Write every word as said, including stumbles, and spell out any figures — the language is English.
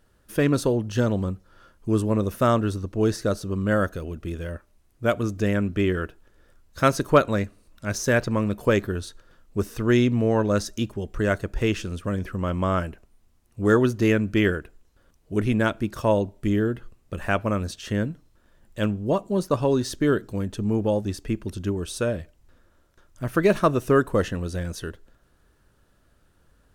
famous old gentleman who was one of the founders of the Boy Scouts of America would be there. That was Dan Beard. Consequently, I sat among the Quakers with three more or less equal preoccupations running through my mind. Where was Dan Beard? Would he not be called Beard, but have one on his chin? And what was the Holy Spirit going to move all these people to do or say? I forget how the third question was answered.